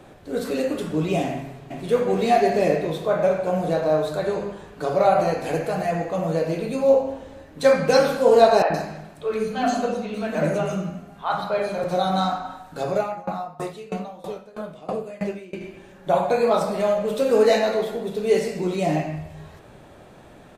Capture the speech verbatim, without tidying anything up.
तो इसके लिए कुछ गोलियां हैं कि जो गोलियां देते हैं तो उसका डर कम हो जाता है, उसका जो घबराहट है, धड़कन है वो कम हो जाती है, क्योंकि वो जब डर उसको हो जाता है तो इतना मतलब दिल में धड़कन, हाथ पैर थरथराना, घबराहट होना, बेचैन होना, उसको लगता है मैं भागू कहीं तो भी डॉक्टर के पास में जाऊं, कुछ तो भी हो जाएगा, तो उसको कुछ तो भी ऐसी गोलियां हैं